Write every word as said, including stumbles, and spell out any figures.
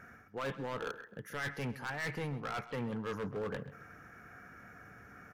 White water, attracting kayaking, rafting and riverboarding.